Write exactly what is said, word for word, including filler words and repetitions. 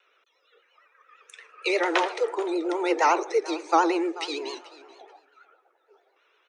Era noto con il nome d'arte di Valentini.